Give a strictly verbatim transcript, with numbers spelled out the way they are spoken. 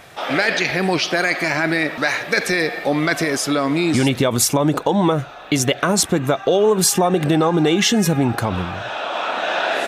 وجه مشترک همه وحدت امت اسلامی. Unity of Islamic Ummah is the aspect that all of Islamic denominations have in common.